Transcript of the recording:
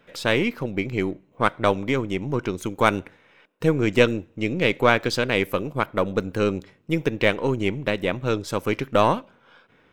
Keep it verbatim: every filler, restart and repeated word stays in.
sấy không biển hiệu, hoạt động gây ô nhiễm môi trường xung quanh. Theo người dân, những ngày qua cơ sở này vẫn hoạt động bình thường, nhưng tình trạng ô nhiễm đã giảm hơn so với trước đó.